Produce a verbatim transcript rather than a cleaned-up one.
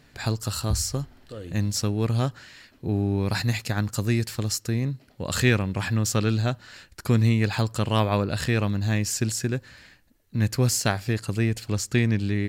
بحلقة خاصة طيب. نصورها ورح نحكي عن قضية فلسطين، وأخيرا رح نوصل لها، تكون هي الحلقة الرابعة والأخيرة من هاي السلسلة، نتوسع في قضية فلسطين اللي